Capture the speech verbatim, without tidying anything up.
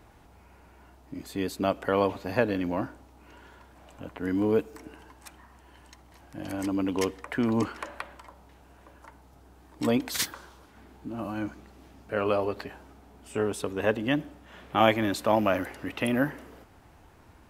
You see it's not parallel with the head anymore. I have to remove it. And I'm going to go two links. Now I'm parallel with the surface of the head again. Now I can install my retainer.